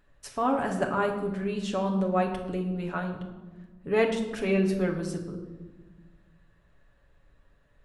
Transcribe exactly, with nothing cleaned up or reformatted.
As far as the eye could reach on the white plain behind, red trails were visible.